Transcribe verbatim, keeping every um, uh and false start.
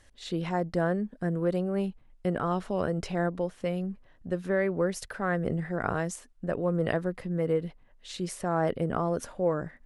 She had done, unwittingly, an awful and terrible thing, the very worst crime in her eyes that woman ever committed. She saw it in all its horror.